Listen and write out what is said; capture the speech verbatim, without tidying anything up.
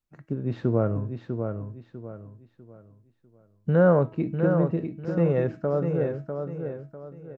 Que diz Subaru? Diz Subaru? Diz Subaru? Diz Subaru? Não, aqui, não, aqui, sim, é isso que estava a dizer.